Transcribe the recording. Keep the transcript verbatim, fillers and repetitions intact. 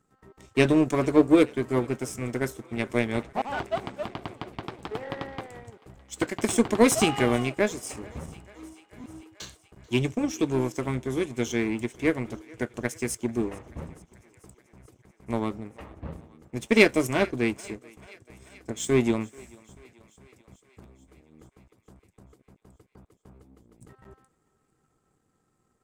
Я думаю, про другое, кто играл джи ти эй San Andreas, тут меня поймет. Что как-то все простенько, вам не кажется? Я не помню, чтобы во втором эпизоде, даже или в первом, так, так простецки было. Ну ладно. Но теперь я-то знаю, куда идти. Так что идем.